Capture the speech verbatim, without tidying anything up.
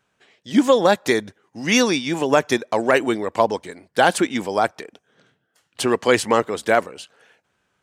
You've elected, really, you've elected a right-wing Republican. That's what you've elected to replace Marcos Devers.